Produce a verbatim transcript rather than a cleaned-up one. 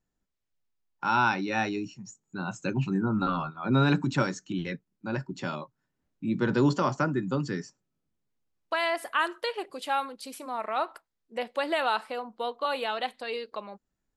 Ah, ya, yo dije, no, se está confundiendo. No, no, no, no la he escuchado, Skillet, no la he escuchado. Y, pero te gusta bastante entonces. Pues antes escuchaba muchísimo rock, después le bajé un poco y ahora estoy como